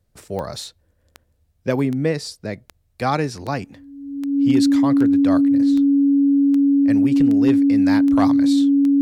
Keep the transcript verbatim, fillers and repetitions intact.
for us, that we miss that God is light. He has conquered the darkness, and we can live in that promise.